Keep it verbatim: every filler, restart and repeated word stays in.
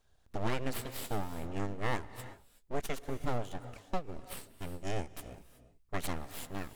The witnesses saw a young wolf, which is composed of kittens and deity, was on a snout.